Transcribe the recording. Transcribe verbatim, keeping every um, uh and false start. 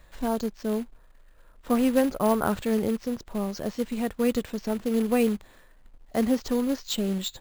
felt it so, for he went on after an instant's pause, as if he had waited for something in vain, and his tone was changed.